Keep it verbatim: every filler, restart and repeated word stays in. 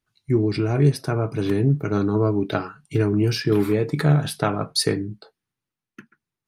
Iugoslàvia estava present però no va votar, i la Unió Soviètica estava absent.